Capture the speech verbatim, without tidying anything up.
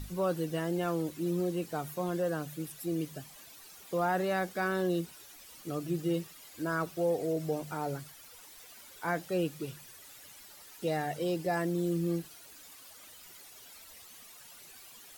ebe ọdịda anyanwụ ihu dịka four hundred fifty mita, tụgharịa aka nri, nọgide na-akwọ ụgbọ ala aka ekpe ka ị gaa n'ihu.